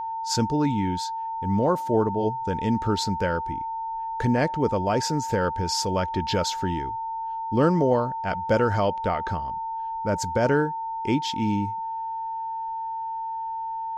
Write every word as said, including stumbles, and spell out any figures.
simple to use, and more affordable than in-person therapy. Connect with a licensed therapist selected just for you. Learn more at better help dot com. That's better, H E